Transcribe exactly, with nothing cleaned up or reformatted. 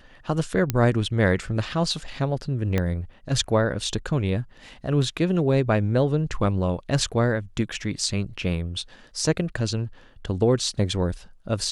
how the fair bride was married from the house of Hamilton Veneering, Esquire of Staconia, and was given away by Melvin Twemlow, Esquire of Duke Street, Saint James, second cousin to Lord Snigsworth of